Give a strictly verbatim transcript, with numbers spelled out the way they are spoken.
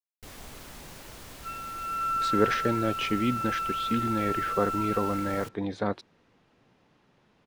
Совершенно очевидно, что сильная реформированная организация